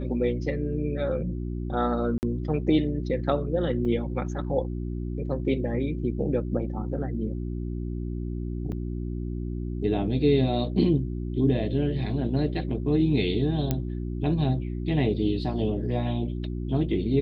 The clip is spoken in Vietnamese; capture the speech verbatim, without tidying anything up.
của mình trên uh, uh, thông tin truyền thông rất là nhiều, mạng xã hội. Những thông tin đấy thì cũng được bày tỏ rất là nhiều. Thì là mấy cái uh, chủ đề đó hẳn là nó chắc là có ý nghĩa lắm ha. Cái này thì sau này mà ra nói chuyện với